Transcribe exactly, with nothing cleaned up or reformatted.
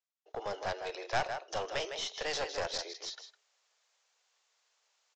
comandant militar d'almenys tres exèrcits.